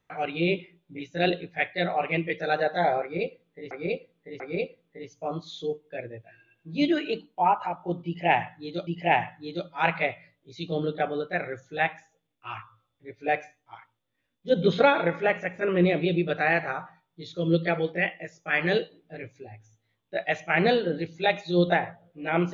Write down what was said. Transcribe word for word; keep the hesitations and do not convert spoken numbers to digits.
और ये visceral effector organ पे चला जाता है और ये ये ये रिस्पॉन्स सोक कर देता है। ये जो एक पाथ आपको दिख रहा है, ये जो दिख रहा है, ये जो आर्क है, इसी को हम लोग क्या बोलते हैं, रिफ्लेक्स आर्क। Reflex arc. जो दूसरा रिफ्लेक्स सेक्शन मैंने अभी अभी बताया था, जिसको हम लोग क्या बोलते हैं, स्पाइनल रिफ्लेक्स। तो स्पाइनल रिफ्लेक्स जो होता है, नाम से